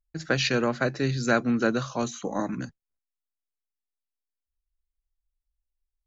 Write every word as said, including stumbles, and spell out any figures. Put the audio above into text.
و شرافتش زبون زده خاص و عامه.